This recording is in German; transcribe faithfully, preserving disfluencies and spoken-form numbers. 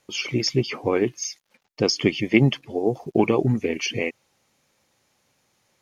Ausschließlich Holz, das durch Windbruch oder Umweltschäden